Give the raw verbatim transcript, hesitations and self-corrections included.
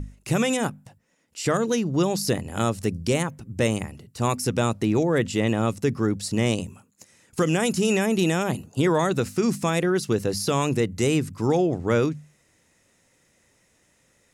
Coming up, Charlie Wilson of the Gap Band talks about the origin of the group's name. From nineteen ninety-nine, here are the Foo Fighters with a song that Dave Grohl wrote.